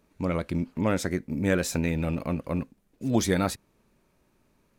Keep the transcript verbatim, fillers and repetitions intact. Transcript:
monellakin, monessakin mielessä niin on, on, on uusien asioiden